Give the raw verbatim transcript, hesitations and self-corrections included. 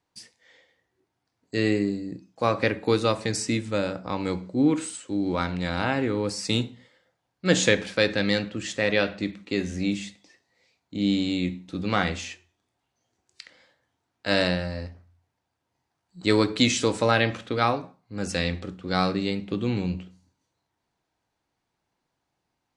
qualquer coisa ofensiva ao meu curso, à minha área ou assim, mas sei perfeitamente o estereótipo que existe e tudo mais. Uh, eu aqui estou a falar em Portugal, mas é em Portugal e em todo o mundo.